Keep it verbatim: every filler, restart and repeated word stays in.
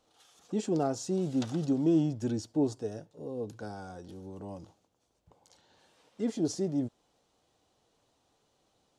If una see the video may Idris post there, oh God, you will run. If you see the